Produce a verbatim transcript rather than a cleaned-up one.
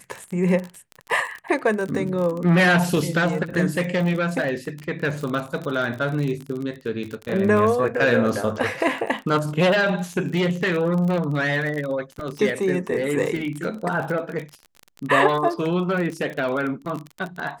estas ideas cuando tengo Me asustaste, pensé pendientes. que me ibas a decir que te asomaste por la ventana y viste un meteorito que venía No, cerca no, de no, no. nosotros. Nos quedan diez segundos, nueve, ocho, siete, siete, seis, seis, cinco, cuatro, tres, dos, uno y se acabó el mundo.